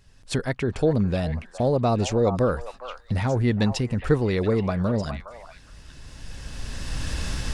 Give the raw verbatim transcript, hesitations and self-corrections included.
Sir Ector told him then all about his royal birth and how he had been taken privily away by Merlin.